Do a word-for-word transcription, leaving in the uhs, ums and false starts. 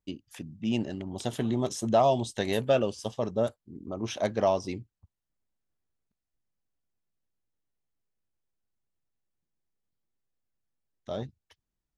في الدين ان المسافر ليه مس- دعوة مستجابة لو السفر ده ملوش اجر عظيم؟ طيب.